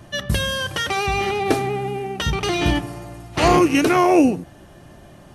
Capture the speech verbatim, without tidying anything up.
Oh, you know,